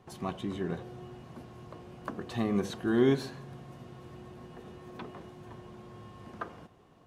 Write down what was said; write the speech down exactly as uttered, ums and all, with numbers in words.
It's much easier to retain the screws.